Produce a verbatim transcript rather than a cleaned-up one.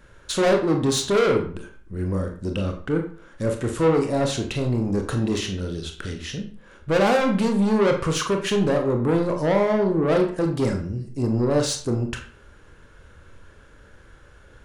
"Slightly disturbed," remarked the doctor, after fully ascertaining the condition of his patient, "but I'll give you a prescription that will bring all right again in less than